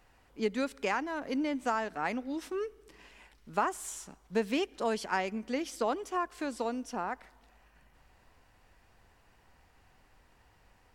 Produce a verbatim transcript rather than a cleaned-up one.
Ihr dürft gerne in den Saal reinrufen. Was bewegt euch eigentlich Sonntag für Sonntag